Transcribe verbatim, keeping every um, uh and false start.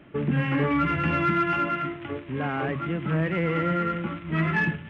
लाज भरे